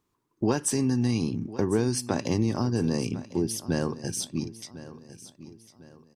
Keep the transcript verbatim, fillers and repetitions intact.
What's in a name? A rose by any other name would smell as sweet.